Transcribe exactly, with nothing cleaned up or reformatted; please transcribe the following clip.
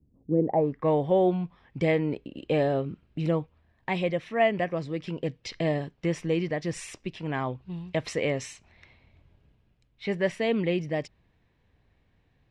When I go home, then, um, you know, I had a friend that was working at uh, this lady that is speaking now, mm. F C S. She's the same lady that